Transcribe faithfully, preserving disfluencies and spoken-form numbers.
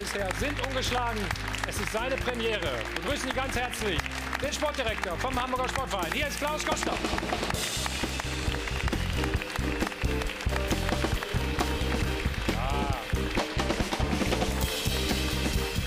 Bisher sind ungeschlagen. Es ist seine Premiere. Wir begrüßen Sie ganz herzlich den Sportdirektor vom Hamburger Sportverein. Hier ist Klaus Koster.